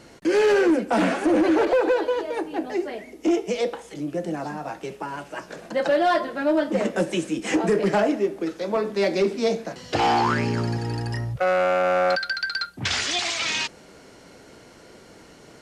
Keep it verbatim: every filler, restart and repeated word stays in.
Sí, no sé. Epa, se límpiate la baba, ¿qué pasa? Después lo otro, después me volteo. Sí, sí, okay. Después, ay, después te voltea, que hay fiesta.